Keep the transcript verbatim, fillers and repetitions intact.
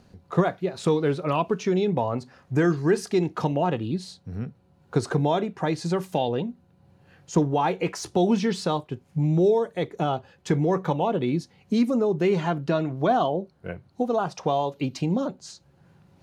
Correct, yeah. So there's an opportunity in bonds. There's risk in commodities, because mm-hmm. commodity prices are falling. So why expose yourself to more uh, to more commodities, even though they have done well right. over the last twelve, eighteen months?